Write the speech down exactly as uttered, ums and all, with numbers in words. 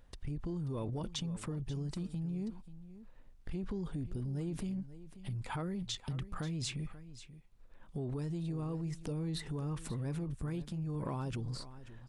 people who are watching for ability in you, people who believe in, encourage and praise you, or whether you are with those who are forever breaking your idols